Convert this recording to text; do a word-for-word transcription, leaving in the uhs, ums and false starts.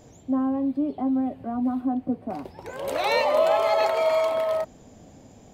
Naranjit Emirate Ramahan Putra.